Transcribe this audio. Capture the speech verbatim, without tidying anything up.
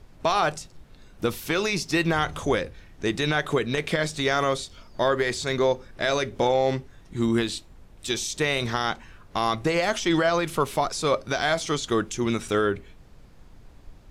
But the Phillies did not quit. They did not quit. Nick Castellanos, R B I single. Alec Boehm, who is just staying hot. Um, they actually rallied for five. So the Astros scored two in the third.